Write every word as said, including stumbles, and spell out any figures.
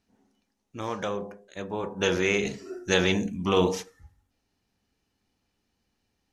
No doubt about the way the wind blows.